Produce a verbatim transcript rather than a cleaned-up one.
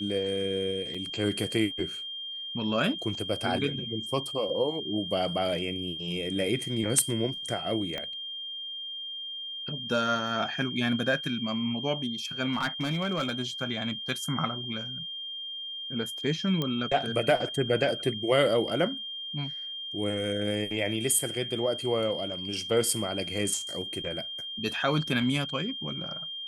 الكاريكاتير. والله كنت حلو بتعلمه جدا. من فترة اه وب... ب- يعني لقيت اني رسمه ممتع قوي يعني. طب ده حلو، يعني بدأت الم- الموضوع بيشغل معاك مانيوال ولا ديجيتال؟ يعني بترسم على الالستريشن ولا لا، بت... بدأت بدأت بورقة وقلم. مم. ويعني لسه لغاية دلوقتي ورقة وقلم، مش برسم على جهاز او كده، لا. بتحاول تنميها طيب ولا؟